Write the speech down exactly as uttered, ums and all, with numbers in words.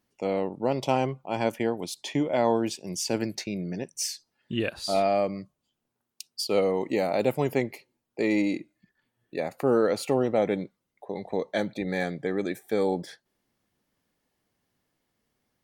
The runtime I have here was two hours and seventeen minutes. Yes. Um. So yeah, I definitely think they, yeah, for a story about an quote unquote empty man, they really filled